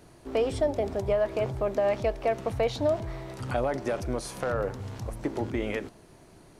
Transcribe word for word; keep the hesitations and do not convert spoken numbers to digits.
Patient and on the other hand for the healthcare professional. I like the atmosphere of people being in.